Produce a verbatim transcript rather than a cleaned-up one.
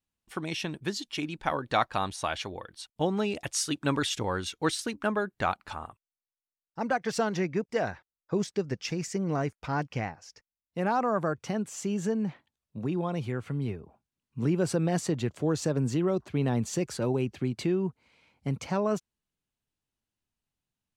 information, visit jdpower.com slash awards. Only at Sleep Number stores or sleep number dot com. I'm Doctor Sanjay Gupta, host of the Chasing Life podcast. In honor of our tenth season, we want to hear from you. Leave us a message at four seven zero, three nine six, zero eight three two and tell us